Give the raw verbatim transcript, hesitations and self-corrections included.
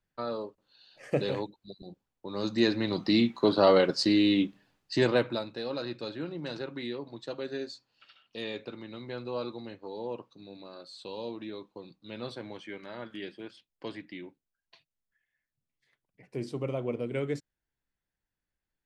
Dejo como unos diez minuticos a ver si, si replanteo la situación y me ha servido. Muchas veces eh, termino enviando algo mejor, como más sobrio, con menos emocional y eso es positivo. Estoy súper de acuerdo. Creo que